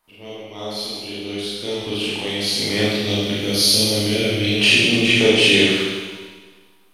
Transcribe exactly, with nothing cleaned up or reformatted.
Já o máximo de dois campos de conhecimento da aplicação é meramente indicativo.